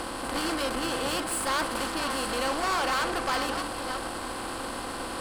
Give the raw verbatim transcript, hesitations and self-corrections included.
three में भी एक साथ दिखेगी निरहुआ और आम्रपाली के खिलाफ